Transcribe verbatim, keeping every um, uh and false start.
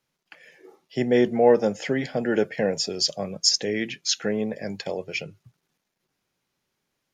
He made more than three hundred appearances on stage, screen and television.